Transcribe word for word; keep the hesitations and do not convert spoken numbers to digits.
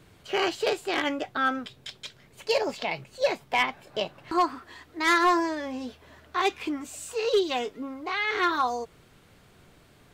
Trashes and, um, Skittle Shanks. Yes, that's it. Oh, now I can see it now.